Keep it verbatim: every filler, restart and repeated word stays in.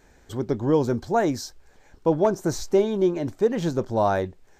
with the grills in place, but once the staining and finish is applied,